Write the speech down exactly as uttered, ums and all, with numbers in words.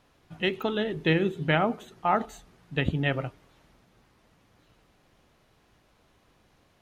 École des Beaux-Arts de Ginebra.